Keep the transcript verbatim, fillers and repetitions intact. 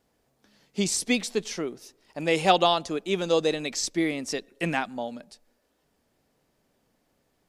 He speaks the truth, and they held on to it even though they didn't experience it in that moment.